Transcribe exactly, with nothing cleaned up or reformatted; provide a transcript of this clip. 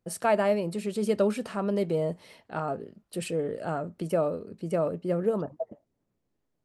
skydiving，就是这些都是他们那边啊、就是啊、比较比较比较热门的。